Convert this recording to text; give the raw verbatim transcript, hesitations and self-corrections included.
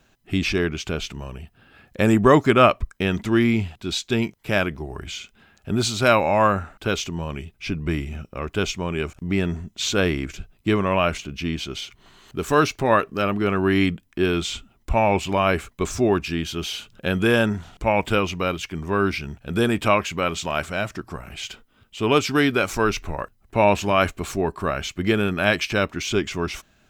he shared his testimony. And he broke it up in three distinct categories. And this is how our testimony should be, our testimony of being saved, giving our lives to Jesus. The first part that I'm going to read is Paul's life before Jesus, and then Paul tells about his conversion, and then he talks about his life after Christ. So let's read that first part, Paul's life before Christ, beginning in Acts chapter six, verse four.